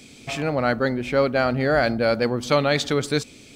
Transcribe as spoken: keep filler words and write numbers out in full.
When I bring the show down here, and uh, they were so nice to us this